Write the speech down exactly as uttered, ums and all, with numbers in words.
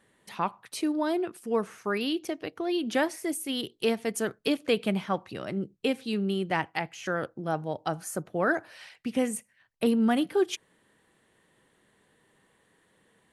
talk to one for free typically just to see if it's a if they can help you and if you need that extra level of support because a money coach